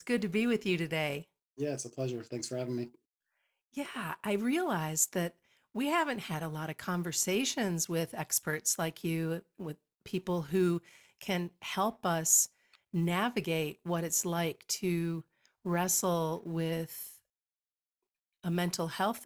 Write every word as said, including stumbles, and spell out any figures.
It's good to be with you today. Yeah, it's a pleasure. Thanks for having me. Yeah, I realized that we haven't had a lot of conversations with experts like you, with people who can help us navigate what it's like to wrestle with a mental health